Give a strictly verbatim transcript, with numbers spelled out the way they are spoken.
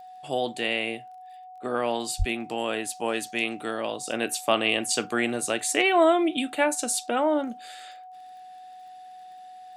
whole day, girls being boys, boys being girls, and it's funny. And Sabrina's like, Salem, you cast a spell on